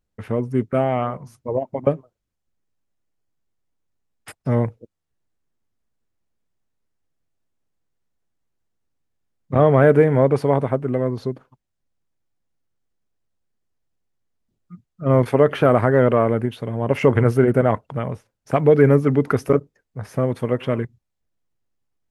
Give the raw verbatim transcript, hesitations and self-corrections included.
مش قصدي بتاع صباحه ده. اه. اه، ما هي دي، ما هو ده صباح تحدي اللي بعد الصدفة. انا ما بتفرجش على حاجة غير على دي بصراحة، ما اعرفش هو بينزل ايه تاني على القناة اصلا، ساعات برضه ينزل بودكاستات بس انا ما بتفرجش عليه.